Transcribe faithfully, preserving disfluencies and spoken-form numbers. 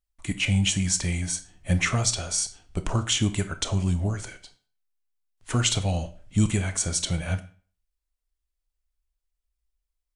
Get change these days, and trust us, the perks you'll get are totally worth it. First of all, you'll get access to an ad